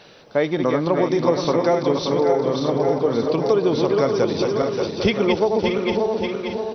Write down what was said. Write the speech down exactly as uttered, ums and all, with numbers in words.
कहीं नरेंद्र मोदी सरकार जो नरेंद्र मोदी नेतृत्व जो सरकार चली ठीक लोक